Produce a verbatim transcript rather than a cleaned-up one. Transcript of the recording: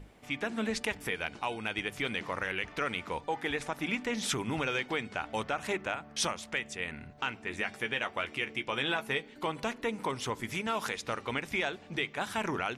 citándoles que accedan a una dirección de correo electrónico o que les faciliten su número de cuenta o tarjeta, sospechen. Antes de acceder a cualquier tipo de enlace, contacten con su oficina o gestor comercial de Caja Rural